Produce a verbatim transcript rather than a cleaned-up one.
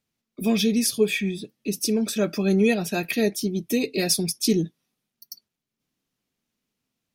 Vangelis refuse, estimant que cela pourrait nuire à sa créativité et à son style.